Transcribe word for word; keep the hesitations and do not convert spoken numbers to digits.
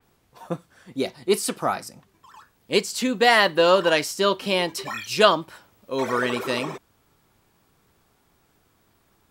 Yeah, it's surprising. It's too bad, though, that I still can't jump over anything.